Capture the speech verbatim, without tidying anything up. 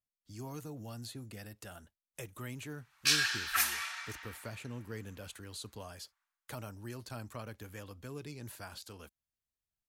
You're the ones who get it done. At Grainger, we're here for you with professional-grade industrial supplies. Count on real-time product availability and fast delivery.